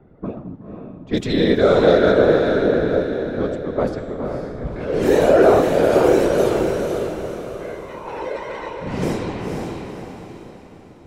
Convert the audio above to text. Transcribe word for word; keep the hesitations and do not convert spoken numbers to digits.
Non, tu peux pas, ça peut pas.